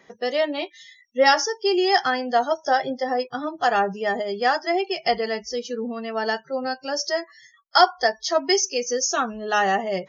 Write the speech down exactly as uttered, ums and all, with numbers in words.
पेरेयर ने रियासत के लिए आइंदा हफ्ता इंतहाई अहम करार दिया है। याद रहे कि एडिलेड से शुरू होने वाला कोरोना क्लस्टर अब तक छब्बीस केसेस सामने लाया है।